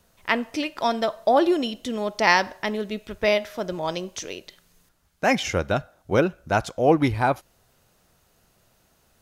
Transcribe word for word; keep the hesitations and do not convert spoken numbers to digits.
and click on the All You Need to Know tab and you'll be prepared for the morning trade. Thanks, Shraddha. Well, that's all we have